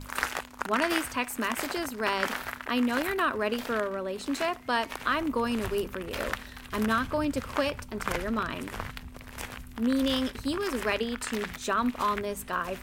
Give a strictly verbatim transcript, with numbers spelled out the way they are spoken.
One of these text messages read, "I know you're not ready for a relationship, but I'm going to wait for you. I'm not going to quit until you're mine." Meaning he was ready to jump on this guy